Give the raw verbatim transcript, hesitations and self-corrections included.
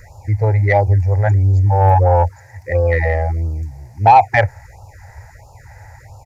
l'editoria, del giornalismo, ehm, ma per